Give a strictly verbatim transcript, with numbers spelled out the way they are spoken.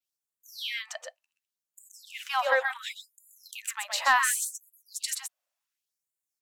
And I feel her in my chest. Just